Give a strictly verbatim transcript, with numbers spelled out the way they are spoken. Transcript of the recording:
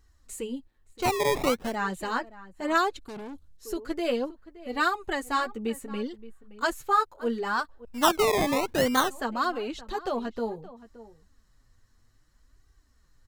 સિંહ, ચંદ્રશેખર આઝાદ, રાજગુરુ, સુખદેવ, રામપ્રસાદ બિસ્મીલ, અશફાક ઉલ્લાહ વગેરેનો તેમાં સમાવેશ થતો હતો.